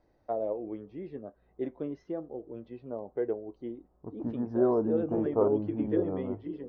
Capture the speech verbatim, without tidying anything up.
cara, o indígena, ele conhecia o indígena, não, perdão, o que, o que enfim, viveu ali eu não lembro, o que viveu em meio indígena,